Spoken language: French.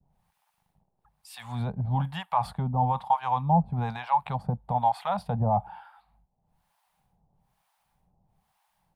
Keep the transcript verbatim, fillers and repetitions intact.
Si vous, je vous le dis parce que dans votre environnement, si vous avez des gens qui ont cette tendance-là, c'est-à-dire à